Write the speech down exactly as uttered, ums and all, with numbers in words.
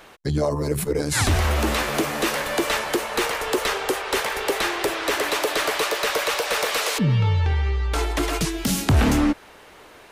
Are y'all ready for this?